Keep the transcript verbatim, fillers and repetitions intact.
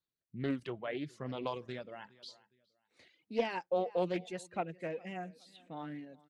moved away from a lot of the other apps. Yeah, or or they just kind of go, yeah, it's fine.